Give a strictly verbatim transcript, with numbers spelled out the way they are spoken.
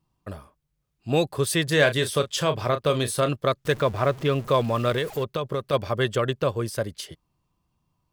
ମୁଁ ଖୁସି ଯେ ଆଜି ସ୍ୱଚ୍ଛ ଭାରତ ମିଶନ ପ୍ରତ୍ୟେକ ଭାରତୀୟଙ୍କ ମନରେ ଓତପ୍ରୋତ ଭାବେ ଜଡ଼ିତ ହୋଇସାରିଛି ।